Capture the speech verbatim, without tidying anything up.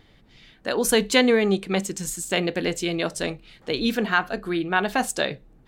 They're also genuinely committed to sustainability in yachting. They even have a green manifesto.